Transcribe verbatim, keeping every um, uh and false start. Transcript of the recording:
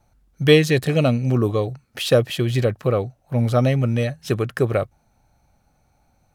बे जेथोगोनां मुलुगाव फिसा-फिसौ जिरादफोराव रंजानाय मोननाया जोबोद गोब्राब।